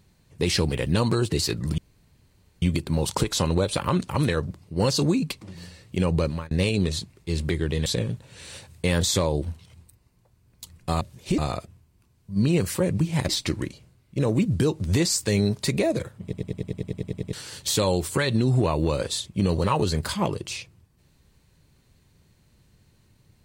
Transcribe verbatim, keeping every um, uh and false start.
They showed me the numbers. They said, you get the most clicks on the website. I'm I'm there once a week, you know, but my name is, is bigger than it's in. And so uh, he, uh, me and Fred, we had history. You know, we built this thing together. So Fred knew who I was. You know, when I was in college,